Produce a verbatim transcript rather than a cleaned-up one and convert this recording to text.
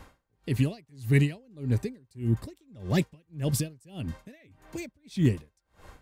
If you like this video and learned a thing or two, clicking the like button helps out a ton. And hey, we appreciate it.